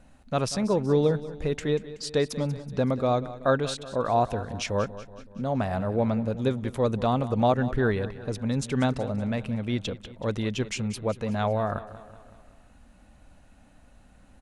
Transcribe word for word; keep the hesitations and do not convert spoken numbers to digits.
Not a single ruler, patriot, statesman, demagogue, artist, or author, in short, no man or woman that lived before the dawn of the modern period has been instrumental in the making of Egypt, or the Egyptians what they now are.